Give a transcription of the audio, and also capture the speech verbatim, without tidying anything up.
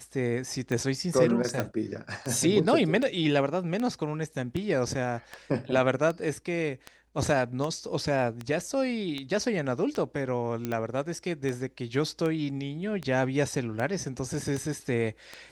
Este, si te soy Con sincero, o una sea, estampilla. sí, no, Mucho y menos, tiempo. y la verdad, menos con una estampilla, o sea, la verdad es que, o sea, no, s- o sea, ya soy, ya soy un adulto, pero la verdad es que desde que yo estoy niño ya había celulares, entonces es este.